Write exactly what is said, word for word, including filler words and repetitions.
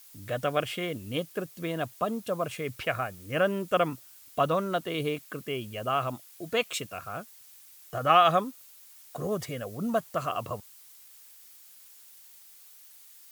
गतवर्षे नेतृत्वेन पञ्च वर्षेभ्यः निरन्तरं पदोन्नतेः कृते यदाहम् उपेक्षितः तदा अहं क्रोधेन उन्मत्तः अभवम्।